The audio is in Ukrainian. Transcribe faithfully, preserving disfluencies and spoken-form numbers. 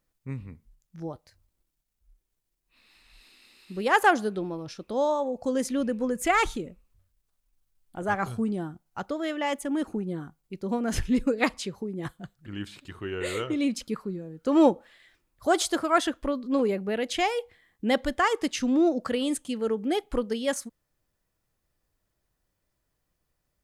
Угу. Вот. Бо я завжди думала, що то колись люди були цехи, а зараз ага. хуйня. А то, виявляється, ми хуйня. І того в нас речі хуйня. І лівчики хуйові, да? І лівчики хуйові. Тому, хочете хороших, ну, якби, речей, не питайте, чому український виробник продає свою